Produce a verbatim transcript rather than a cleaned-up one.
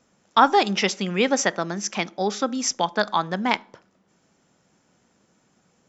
Other interesting river settlements can also be spotted on the map.